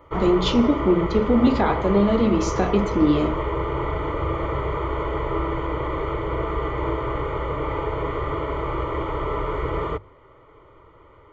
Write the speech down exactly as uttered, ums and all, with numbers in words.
in cinque punti e pubblicata nella rivista Etnie.